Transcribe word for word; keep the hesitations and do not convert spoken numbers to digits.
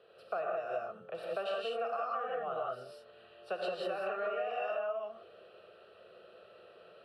by them, especially the honored ones, such as Zechariah